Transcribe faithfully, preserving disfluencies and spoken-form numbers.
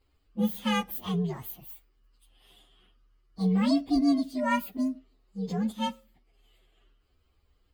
mishaps and losses. In my opinion, if you ask me, you don't have